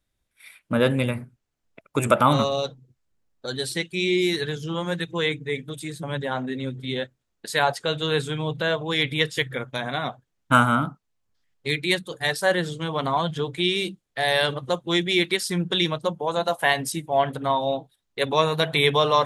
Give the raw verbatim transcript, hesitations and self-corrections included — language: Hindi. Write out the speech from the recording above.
मदद मिले। कुछ बताओ ना। अ, तो जैसे कि रिज्यूमे में देखो, एक एक दो चीज हमें ध्यान देनी होती है। जैसे आजकल जो रिज्यूमे होता है वो एटीएस चेक करता है ना। हाँ हाँ। एटीएस तो ऐसा रिज्यूमे बनाओ जो कि अ, मतलब कोई भी एटीएस सिंपली, मतलब बहुत ज्यादा फैंसी फॉन्ट ना हो, या बहुत ज्यादा टेबल और